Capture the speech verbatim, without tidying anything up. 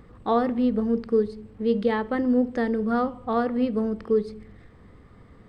और भी बहुत कुछ, विज्ञापन मुक्त अनुभव और भी बहुत कुछ।